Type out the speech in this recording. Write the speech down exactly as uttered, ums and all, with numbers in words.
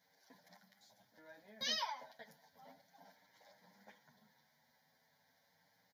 Right here. There.